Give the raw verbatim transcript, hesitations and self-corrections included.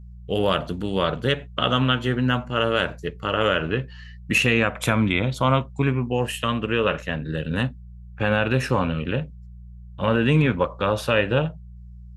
O vardı, bu vardı. Hep adamlar cebinden para verdi, para verdi. Bir şey yapacağım diye. Sonra kulübü borçlandırıyorlar kendilerine. Fener'de şu an öyle. Ama dediğin gibi bak Galatasaray'da